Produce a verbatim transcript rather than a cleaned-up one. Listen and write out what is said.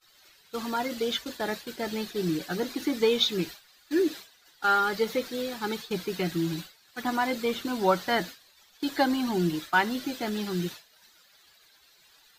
तो हमारे देश को तरक्की करने के लिए अगर किसी देश में आ, जैसे कि हमें खेती करनी है बट हमारे देश में वाटर की कमी होंगी, पानी की कमी होंगी,